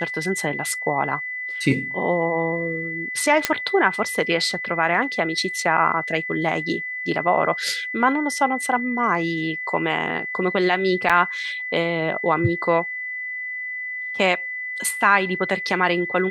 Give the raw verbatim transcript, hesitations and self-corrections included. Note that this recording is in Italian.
certo senso della scuola. Sì, O, se hai fortuna, forse riesci a trovare anche amicizia tra i colleghi di lavoro, ma non lo so, non sarà mai come, come quell'amica eh, o amico che sai di poter chiamare in qualunque